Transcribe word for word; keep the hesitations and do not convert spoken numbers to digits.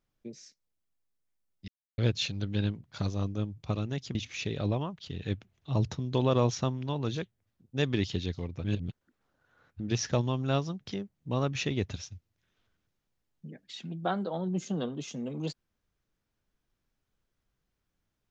Biz. Evet, şimdi benim kazandığım para ne ki? Hiçbir şey alamam ki. E, altın dolar alsam ne olacak? Ne birikecek orada? Bilmiyorum. Risk almam lazım ki bana bir şey getirsin. Ya şimdi ben de onu düşündüm, düşündüm.